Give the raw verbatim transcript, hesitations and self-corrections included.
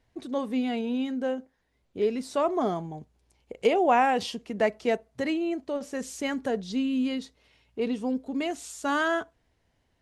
muito novinho ainda, eles só mamam. Eu acho que daqui a trinta ou sessenta dias eles vão começar